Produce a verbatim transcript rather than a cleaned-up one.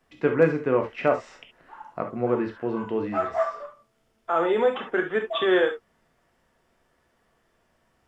ще влезете в час, ако мога да използвам този израз? Ами имайки предвид, че